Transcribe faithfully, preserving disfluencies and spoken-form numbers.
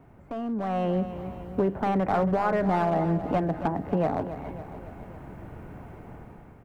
Same way we planted our watermelons in the front field.